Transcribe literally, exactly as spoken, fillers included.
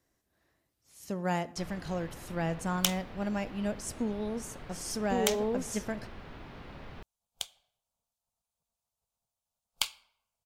thread, different colored threads on it. What am I, you know, spools of thread spools. of different